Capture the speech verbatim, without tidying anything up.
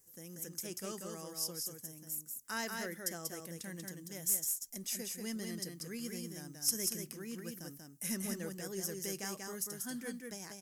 things and take over all sorts of things. I've heard tell they can turn into mist and trick women into breathing them so they can breed with them. And when their bellies are big, outburst a hundred bats.